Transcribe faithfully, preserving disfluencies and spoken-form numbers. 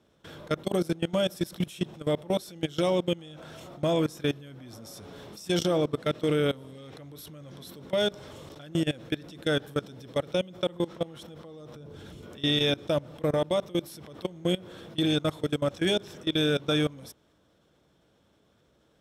который занимается исключительно вопросами, жалобами малого и среднего бизнеса. Все жалобы, которые к омбудсмену поступают, они перетекают в этот департамент торгово-промышленной палаты, и там прорабатываются, потом мы или находим ответ, или даем